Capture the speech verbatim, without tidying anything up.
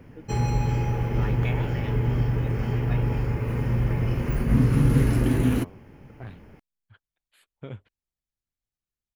loài cá nè.